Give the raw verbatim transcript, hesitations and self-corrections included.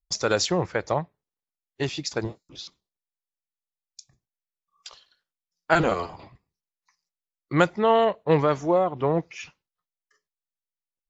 installation en fait, hein, F X Trading Plus. Alors, maintenant, on va voir donc